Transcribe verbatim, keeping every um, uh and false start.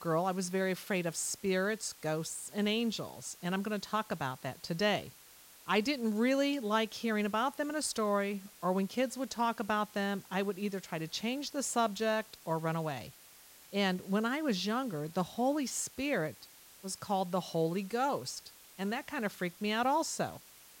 girl, I was very afraid of spirits, ghosts, and angels, and I'm going to talk about that today. I didn't really like hearing about them in a story, or when kids would talk about them, I would either try to change the subject or run away. And when I was younger, the Holy Spirit was called the Holy Ghost, and that kind of freaked me out also.